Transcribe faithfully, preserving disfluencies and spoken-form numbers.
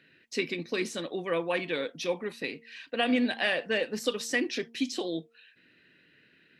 taking place in, over a wider geography. But I mean, uh, the, the sort of centripetal